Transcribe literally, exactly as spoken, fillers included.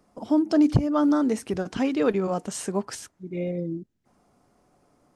本当に定番なんですけど、タイ料理は私すごく好きで、